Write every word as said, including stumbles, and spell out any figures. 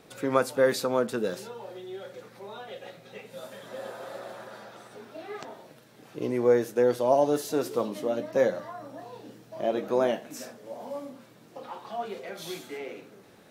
Pretty much very similar to this. Anyways, there's all the systems right there at a glance. I'll call you every day.